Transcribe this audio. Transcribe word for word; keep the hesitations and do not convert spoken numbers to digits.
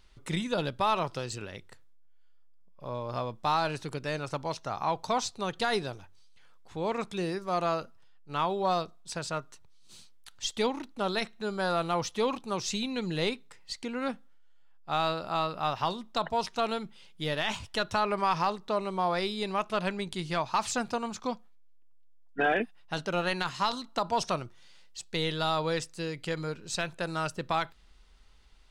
gríðarleg barátta þessu leik og það var barist um hvern einasta bolta á kostnað gæðana. Hvort lið var að ná að sem sagt, stjórna leiknum eða ná stjórn á sínum leik, skilurðu, að, að, að halda boltanum. Ég er ekki að tala um að halda honum á eigin vallarhelmingi hjá hafsendunum, sko. Nei. Heldur að reyna að halda boltanum. Spila, veist, kemur sendernaðast tilbaka.